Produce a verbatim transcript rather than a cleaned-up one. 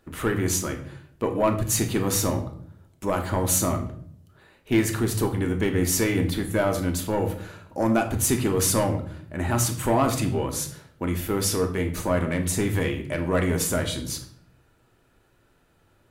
previously, but one particular song, Black Hole Sun. Here's Chris talking to the B B C in two thousand twelve on that particular song and how surprised he was when he first saw it being played on M T V and radio stations.